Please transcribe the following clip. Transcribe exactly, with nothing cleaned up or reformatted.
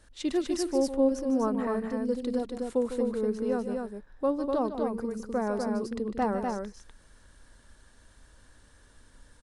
She took his forepaws in one hand and lifted up the forefinger of the other, while the dog wrinkled his brows and looked embarrassed.